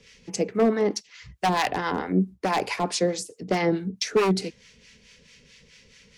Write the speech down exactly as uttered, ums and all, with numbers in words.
moment that um, that captures them true to